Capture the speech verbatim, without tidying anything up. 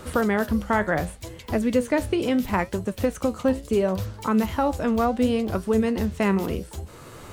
for American Progress as we discuss the impact of the fiscal cliff deal on the health and well-being of women and families.